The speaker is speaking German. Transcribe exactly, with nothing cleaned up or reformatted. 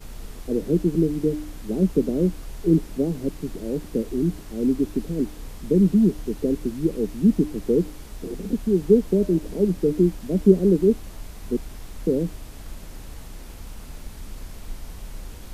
Aber heute sind wir wieder live dabei und zwar hat sich auch bei uns einiges getan. Wenn du das Ganze hier auf YouTube verfolgst, dann kannst du dir sofort ins Auge stechen, was hier anders ist.